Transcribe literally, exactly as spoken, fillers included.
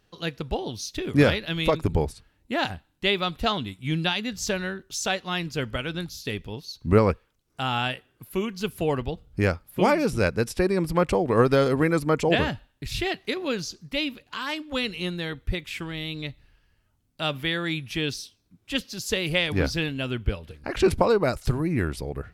like the Bulls too, yeah, right? I mean, fuck the Bulls. Yeah, Dave, I'm telling you, United Center sightlines are better than Staples. Really? Uh, food's affordable. Yeah. Food's... Why is that? That stadium's much older, or the arena's much older. Yeah. Shit, it was, Dave, I went in there picturing a very just, just to say, hey, I was yeah. in another building. Actually, it's probably about three years older.